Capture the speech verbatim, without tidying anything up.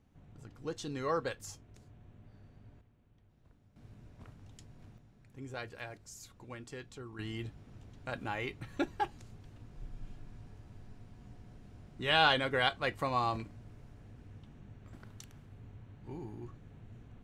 There's a glitch in the orbits. Things I, I squinted to read at night. Yeah, I know. Like from um. Ooh.